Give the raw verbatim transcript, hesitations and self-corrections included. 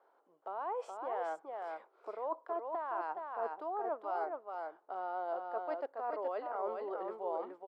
Басня, Басня про кота, про кота которого, которого э, какой-то король, король, а он был львом, львом